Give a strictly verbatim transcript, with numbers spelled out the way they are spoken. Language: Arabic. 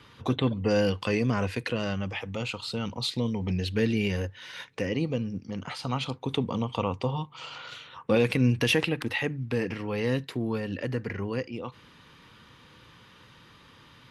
كتب قيمة على فكرة، أنا بحبها شخصيا أصلا، وبالنسبة لي تقريبا من أحسن عشر كتب أنا قرأتها. ولكن أنت شكلك بتحب الروايات والأدب الروائي